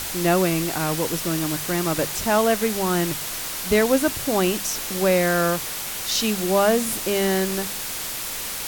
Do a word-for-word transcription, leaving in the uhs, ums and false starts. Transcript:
knowing uh, what was going on with Grandma. But tell everyone, there was a point where she was in